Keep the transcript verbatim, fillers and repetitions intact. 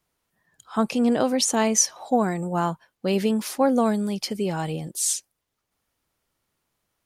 honking an oversized horn while waving forlornly to the audience.